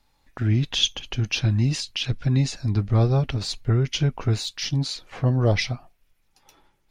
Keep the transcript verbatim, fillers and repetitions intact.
It reached to Chinese, Japanese and the Brotherhood of Spiritual Christians from Russia.